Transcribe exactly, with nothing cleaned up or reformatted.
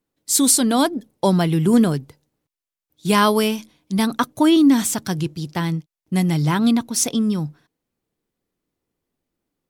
Susunod o malulunod? Yahweh, nang ako'y nasa kagipitan, nanalangin ako sa inyo.